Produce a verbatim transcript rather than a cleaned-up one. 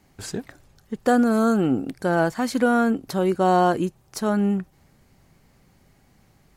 있어요? 일단은 그러니까 사실은 저희가 이천